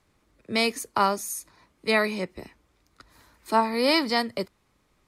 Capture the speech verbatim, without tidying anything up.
makes us very happy. فهر evden